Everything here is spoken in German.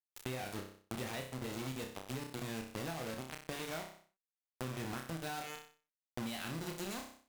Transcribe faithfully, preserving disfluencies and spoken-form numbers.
also wir halten derjenige viele Dinge schneller oder nicht fälliger und wir machen da mehr andere Dinge.